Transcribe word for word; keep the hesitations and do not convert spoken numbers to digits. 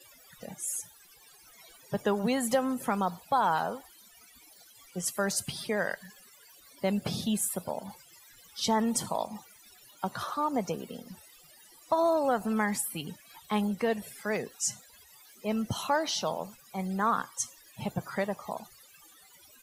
this. But the wisdom from above is first pure, then peaceable, gentle, accommodating, full of mercy and good fruit, impartial and not hypocritical.